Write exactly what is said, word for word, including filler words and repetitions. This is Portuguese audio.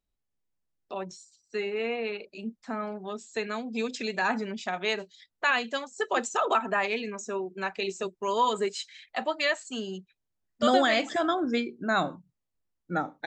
Pode ser. Então você não viu utilidade no chaveiro? Tá, então você pode só guardar ele no seu, naquele seu closet. É porque assim, toda Não é vez. que eu não vi. Não, não.